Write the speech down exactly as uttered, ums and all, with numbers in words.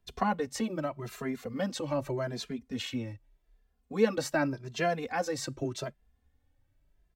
is proudly teaming up with Free for Mental Health Awareness Week this year. We understand that the journey as a supporter